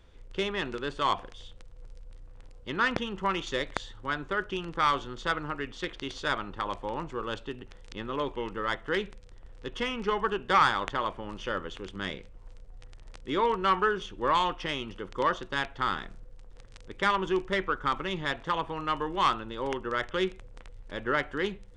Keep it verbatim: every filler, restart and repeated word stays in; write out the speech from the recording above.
came into this office. In nineteen twenty-six, when thirteen thousand seven hundred sixty-seven telephones were listed in the local directory, the changeover to dial telephone service was made. The old numbers were all changed, of course, at that time. The Kalamazoo Paper Company had telephone number one in the old directory, uh, directory